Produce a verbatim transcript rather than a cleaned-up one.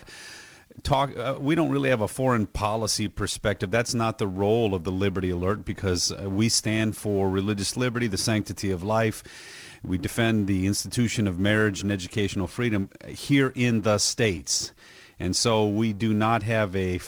talk. Uh, we don't really have a foreign policy perspective. That's not the role of the Liberty Alert, because uh, we stand for religious liberty, the sanctity of life. We defend the institution of marriage and educational freedom here in the States. And so we do not have a